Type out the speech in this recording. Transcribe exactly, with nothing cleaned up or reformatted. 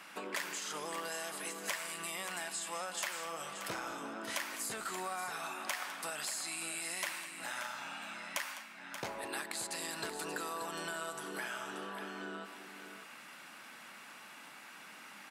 Control everything, and that's what you're about. It took a while, but I see it now, and I can stand up and go another round.